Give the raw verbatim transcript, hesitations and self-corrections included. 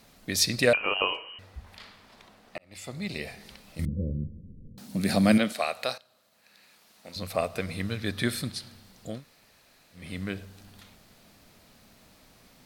Wir sind ja eine Familie im Himmel. Und wir haben einen Vater, unseren Vater im Himmel. Wir dürfen im Himmel